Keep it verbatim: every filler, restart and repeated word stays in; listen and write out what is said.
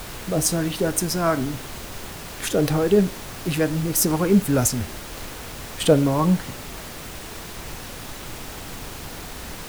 Was soll ich dazu sagen? Stand heute, ich werde mich nächste Woche impfen lassen. Stand morgen,